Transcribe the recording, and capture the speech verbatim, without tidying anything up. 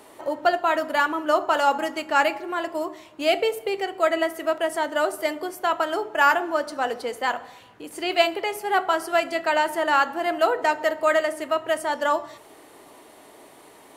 ఉప్పలపాడు గ్రామంలో పలు అభివృద్ధి కార్యక్రమాలకు ఏపీ స్పీకర్ కోడెల శివప్రసాదరావు శంకుస్థాపనలు ప్రారంభోత్సవాలు చేశారు. శ్రీ వెంకటేశ్వర పశు వైద్య కళాశాల ఆధ్వర్యంలో డాక్టర్ కోడెల శివప్రసాదరావు